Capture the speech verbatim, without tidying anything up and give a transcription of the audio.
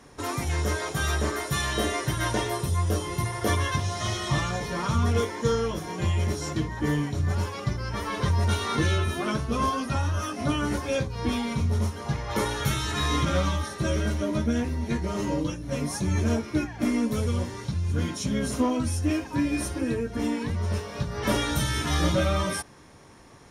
See that Skippy wiggle, three cheers for Skippy, Skippy.